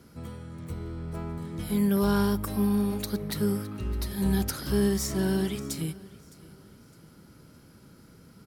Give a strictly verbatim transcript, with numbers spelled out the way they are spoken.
Une loi contre toute notre solitude.